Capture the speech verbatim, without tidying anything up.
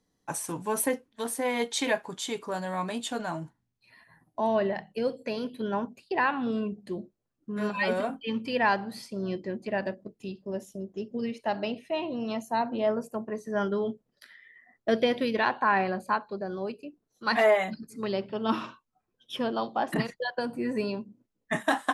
Faço. Você, você tira a cutícula normalmente ou não? Olha, eu tento não tirar muito, mas eu Aham. tenho tirado sim, eu tenho tirado a cutícula, assim, a cutícula está bem ferrinha, sabe? E elas estão precisando, eu tento hidratar ela, sabe, toda noite, mas É. tem mulher que eu não, que eu não passei um hidratantezinho.